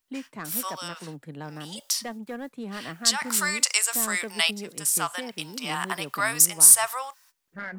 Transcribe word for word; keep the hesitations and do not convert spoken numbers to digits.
หลีกทางให้กับนักลงทุนเหล่านั้นดังเจ้าหน้าที่ร้านอาหารที่นี้ Jackfruit is a fruit native to southern India and it grows in several